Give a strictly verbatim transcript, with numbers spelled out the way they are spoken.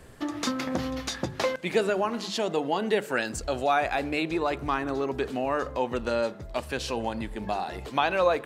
Because I wanted to show the one difference of why I maybe like mine a little bit more over the official one you can buy. Mine are like